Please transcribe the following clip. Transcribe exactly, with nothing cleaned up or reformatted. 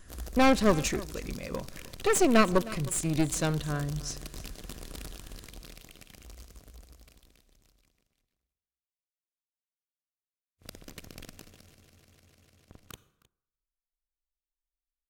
Now tell the truth, Lady Mabel. Does he not look conceited sometimes?